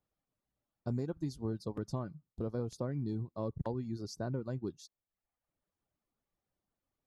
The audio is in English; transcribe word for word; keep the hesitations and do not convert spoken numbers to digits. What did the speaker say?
I made up these words over time, but if I was starting new, I would probably use a standard language.